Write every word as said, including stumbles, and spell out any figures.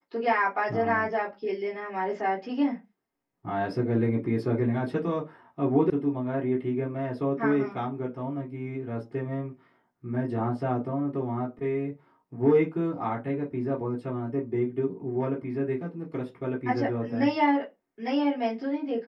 तो क्या आप आ जाना, हाँ। आज आप खेल लेना हमारे साथ, ठीक है। हाँ ऐसा कर लेंगे, पी एस का खेलेंगे। अच्छा तो अब वो तो तू मंगा रही है, ठीक है। मैं ऐसा हो तो हाँ एक हाँ। काम करता हूँ ना कि रास्ते में मैं जहाँ से आता हूँ ना तो वहाँ पे वो एक आटे का पिज़्ज़ा बहुत अच्छा बनाते हैं, बेक्ड वो वाला पिज़्ज़ा देखा तूने, क्रस्ट वाला पिज़्ज़ा अच्छा, जो आता है। नहीं यार, नहीं यार मैंने तो नहीं देखा।